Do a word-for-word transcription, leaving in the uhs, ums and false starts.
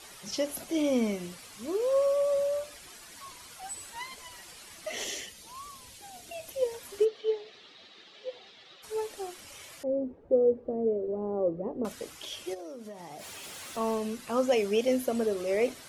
Justin. Woo. I'm so excited. Wow, Rap Master killed that. Um, I was like reading some of the lyrics